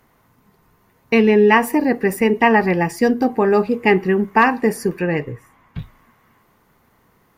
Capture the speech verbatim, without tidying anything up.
El enlace representa la relación topológica entre un par de subredes.